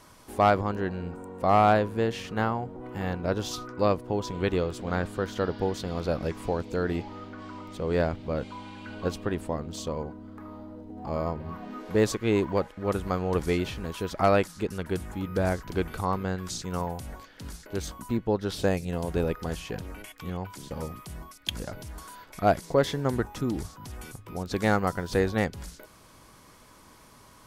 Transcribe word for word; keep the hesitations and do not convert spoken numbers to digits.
five hundred five-ish now, and I just love posting videos. When I first started posting, I was at like four thirty, so yeah, but that's pretty fun. So um, basically, what what is my motivation? It's just I like getting the good feedback, the good comments, you know, just people just saying, you know, they like my shit, you know. So yeah. All right, question number two. Once again, I'm not going to say his name.